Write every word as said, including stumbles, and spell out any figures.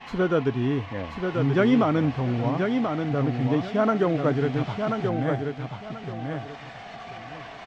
투자자들이 예. 굉장히 많은 경우와 굉장히 많은 다음에 굉장히 희한한 경우까지를 다 희한한 경우까지를 다 봤기 때문에